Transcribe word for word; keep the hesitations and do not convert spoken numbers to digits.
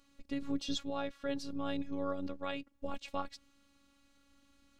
which is why friends of mine who are on the right watch Fox